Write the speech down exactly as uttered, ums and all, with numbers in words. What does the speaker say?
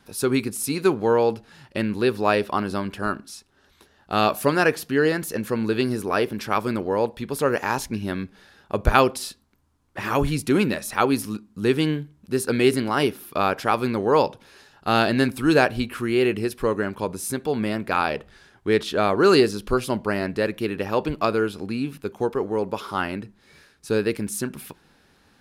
so he could see the world and live life on his own terms. Uh, from that experience and from living his life and traveling the world, people started asking him about how he's doing this, how he's li- living this amazing life, uh, traveling the world. Uh, and then through that, he created his program called the Simple Man Guide, which uh, really is his personal brand dedicated to helping others leave the corporate world behind so that they can simplify